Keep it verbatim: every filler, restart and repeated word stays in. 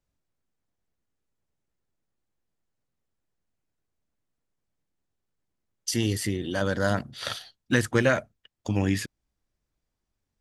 Sí, sí, la verdad, la escuela, como dice,